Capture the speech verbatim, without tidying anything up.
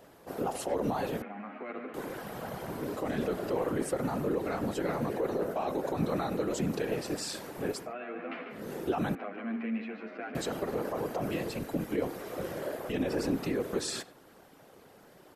la forma de llegar a un acuerdo. Con el doctor Luis Fernando logramos llegar a un acuerdo de pago condonando los intereses de esta deuda. Lamentablemente a inicios de este año ese acuerdo de pago también se incumplió y en ese sentido pues